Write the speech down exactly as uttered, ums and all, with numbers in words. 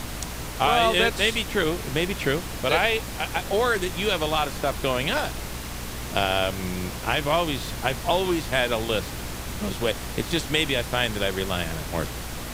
Well, uh, it may be true. It may be true. But I, I, or that you have a lot of stuff going on. Um, I've always, I've always had a list. It's just maybe I find that I rely on it more.